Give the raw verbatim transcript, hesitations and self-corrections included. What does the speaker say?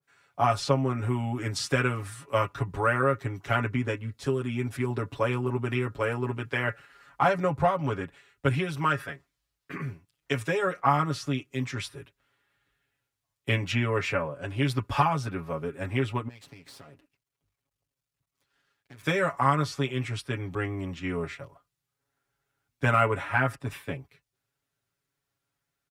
Uh, someone who, instead of uh, Cabrera, can kind of be that utility infielder, play a little bit here, play a little bit there. I have no problem with it. But here's my thing. If they are honestly interested in Gio Urshela, and here's the positive of it, and here's what makes me excited. If they are honestly interested in bringing in Gio Urshela, then I would have to think